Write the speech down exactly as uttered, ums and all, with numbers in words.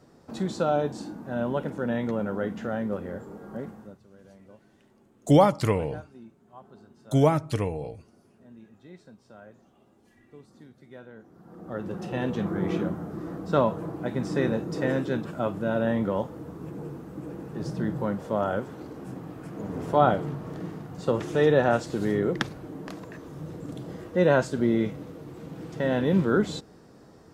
Two sides, and I'm looking for an angle in a right triangle here, right? That's a right angle. Cuatro. Cuatro. And the adjacent side, those two together are the tangent ratio. So I can say that tangent of that angle is three point five over five. So theta has to be, whoop, theta has to be tan inverse